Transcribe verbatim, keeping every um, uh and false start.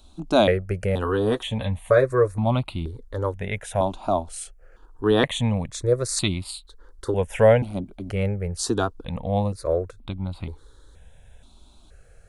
They began a reaction in favour of monarchy and of the exiled house, reaction which never ceased till the throne had again been set up in all its old dignity.